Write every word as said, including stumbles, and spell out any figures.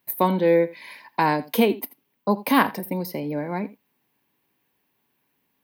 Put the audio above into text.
founder uh, Kate, oh Kat, I think we say you're right.